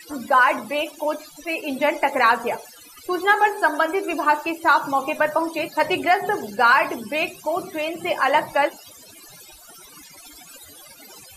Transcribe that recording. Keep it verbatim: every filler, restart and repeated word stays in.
Guard break coach से engine टकरा गया। सूचना पर संबंधित विभाग के स्टाफ मौके पर पहुंचे। क्षतिग्रस्त गार्ड ब्रेक को ट्रेन से अलग कर